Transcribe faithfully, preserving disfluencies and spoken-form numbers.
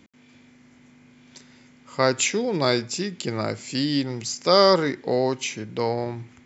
хочу найти кинофильм старый отчий дом